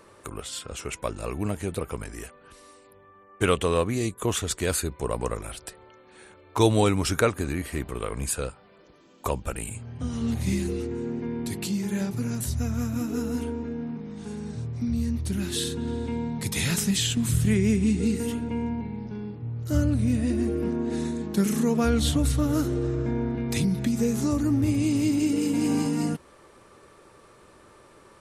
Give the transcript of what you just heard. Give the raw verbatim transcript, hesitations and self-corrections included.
a su espalda, alguna que otra comedia. Pero todavía hay cosas que hace por amor al arte, como el musical que dirige y protagoniza Company. Alguien te quiere abrazar mientras que te hace sufrir. Alguien te roba el sofá, te impide dormir.